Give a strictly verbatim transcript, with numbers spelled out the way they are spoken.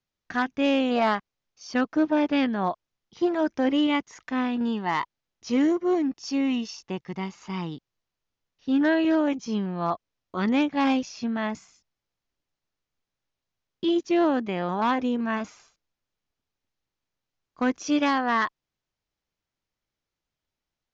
家庭や職場での火の取り扱いには十分注意してください。火の用心をお願いします。以上で終わります。こちらは